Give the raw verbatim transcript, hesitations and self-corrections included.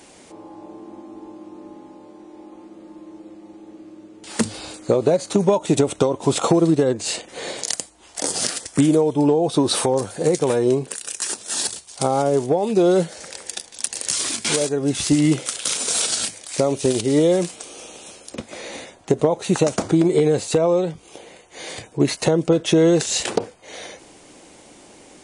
So that's two boxes of Torcus curvidens binodulosus for egg laying. I wonder whether we see something here. The boxes have been in a cellar with temperatures